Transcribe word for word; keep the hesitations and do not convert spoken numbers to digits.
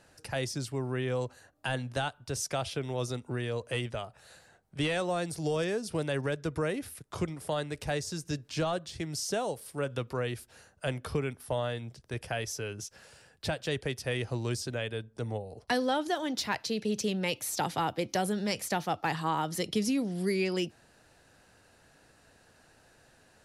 cases were real, and that discussion wasn't real either. The airline's lawyers, when they read the brief, couldn't find the cases. The judge himself read the brief and couldn't find the cases. ChatGPT hallucinated them all. I love that when ChatGPT makes stuff up, it doesn't make stuff up by halves. It gives you really